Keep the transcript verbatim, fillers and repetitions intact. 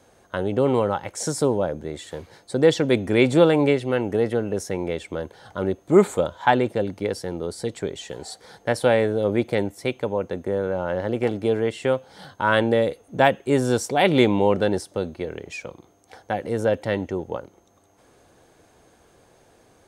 and we do not want excessive vibration. So, there should be gradual engagement, gradual disengagement, and we prefer helical gears in those situations. That is why uh, we can think about the gear, uh, helical gear ratio, and uh, that is uh, slightly more than Spur gear ratio, that is a ten to one.